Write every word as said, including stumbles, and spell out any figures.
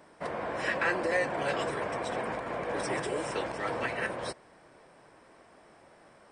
And uh, my other interest, it's all filmed around my house.